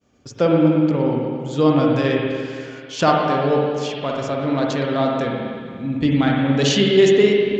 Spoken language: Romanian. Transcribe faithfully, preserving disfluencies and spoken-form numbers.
stăm într-o zonă de șapte opt și poate să avem la celelalte un pic mai mult, deși este